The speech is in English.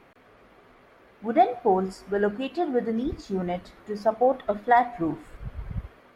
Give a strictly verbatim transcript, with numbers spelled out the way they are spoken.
Wooden poles were located within each unit to support a flat roof.